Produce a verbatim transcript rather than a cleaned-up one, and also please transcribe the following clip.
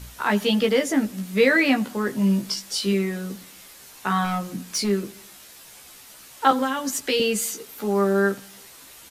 I think it is very important to um, to allow space for